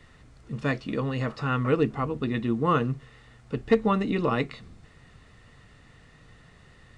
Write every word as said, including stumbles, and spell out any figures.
In fact, you only have time really probably to do one, but pick one that you like.